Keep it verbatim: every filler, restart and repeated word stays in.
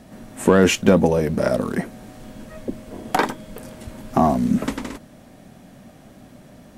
fresh double A battery. Um,